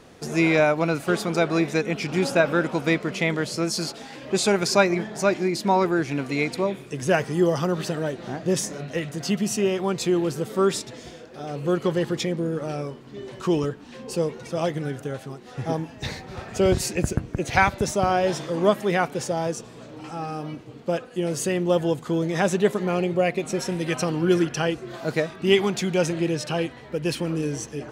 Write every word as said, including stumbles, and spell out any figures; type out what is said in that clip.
The uh, one of the first ones, I believe, that introduced that vertical vapor chamber. So this is just sort of a slightly slightly smaller version of the eight twelve? Exactly. You are one hundred percent right. right. This the T P C eight twelve was the first uh, vertical vapor chamber uh, cooler. So so I can leave it there if you want. Um, so it's it's it's half the size, or roughly half the size. Um, but you know, the same level of cooling. It has a different mounting bracket system that gets on really tight. Okay. The eight twelve doesn't get as tight, but this one is. It,